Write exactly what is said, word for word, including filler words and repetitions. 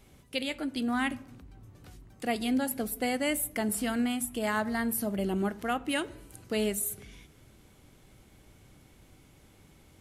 Quería continuar trayendo hasta ustedes canciones que hablan sobre el amor propio, pues